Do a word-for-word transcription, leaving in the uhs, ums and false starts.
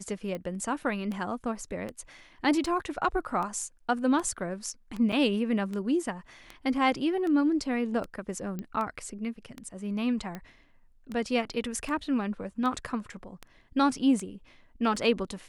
if he had been suffering in health or spirits, and he talked of Uppercross, of the Musgroves, nay, even of Louisa, and had even a momentary look of his own arch significance as he named her. But yet it was Captain Wentworth not comfortable, not easy, not able to